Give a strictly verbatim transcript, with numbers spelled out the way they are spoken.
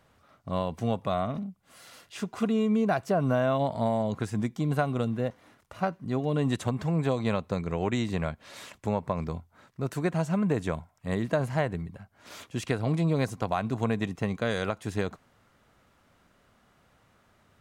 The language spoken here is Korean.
어, 붕어빵. 슈크림이 낫지 않나요? 어, 그래서 느낌상 그런데 팥, 요거는 이제 전통적인 어떤 그런 오리지널 붕어빵도. 너 두 개 다 사면 되죠? 예, 일단 사야 됩니다. 주식회사 홍진경에서 더 만두 보내드릴 테니까요. 연락 주세요.